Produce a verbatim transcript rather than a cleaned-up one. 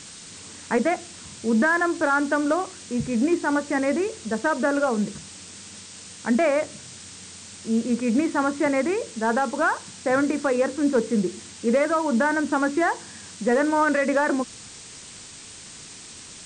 అయితే ఉద్దానం ప్రాంతంలో ఈ కిడ్నీ సమస్య అనేది దశాబ్దాలుగా ఉంది. అంటే ఈ ఈ కిడ్నీ సమస్య అనేది దాదాపుగా సెవెంటీ ఫైవ్ ఇయర్స్ నుంచి వచ్చింది. ఇదేదో ఉద్దానం సమస్య జగన్మోహన్ రెడ్డి గారు